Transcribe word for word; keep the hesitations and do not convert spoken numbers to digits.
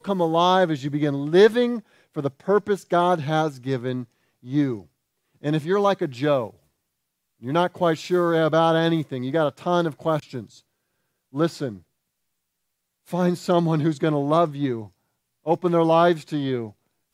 come alive as you begin living for the purpose God has given you. And if you're like a Joe, you're not quite sure about anything, you got a ton of questions, listen, find someone who's going to love you, open their lives to you,